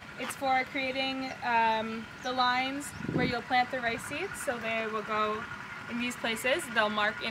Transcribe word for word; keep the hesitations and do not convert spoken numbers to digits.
It's for creating um, the lines where you'll plant the rice seeds, so they will go in these places. They'll mark in